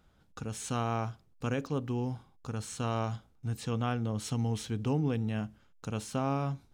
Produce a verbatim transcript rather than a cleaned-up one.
краса перекладу, краса національного самоусвідомлення, краса